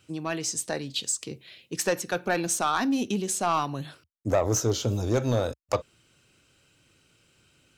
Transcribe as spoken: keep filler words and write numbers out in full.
воспринимались исторически. И, кстати, как правильно, Саами или Саамы? Да, вы совершенно верно.